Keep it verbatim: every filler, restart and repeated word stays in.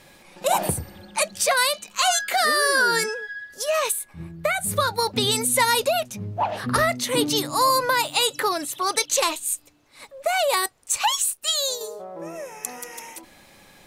It's a giant acorn! Yes, that's what will be inside it. I'll trade you all my acorns for the chest. They are tasty!